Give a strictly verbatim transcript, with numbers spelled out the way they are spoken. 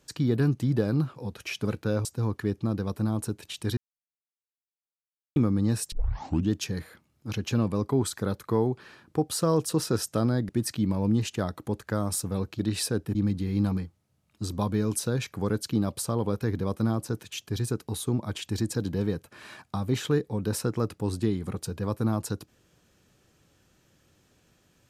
jeden týden od čtvrtého května devatenáct set čtyřicet v městě Chuděčech, řečeno velkou zkratkou, popsal, co se stane, typický maloměšťák potká s velký, když se tvými dějinami. Zbabělce Škvorecký napsal v letech devatenáct set čtyřicet osm a čtyřicet devět a vyšly o deset let později v roce devatenáct set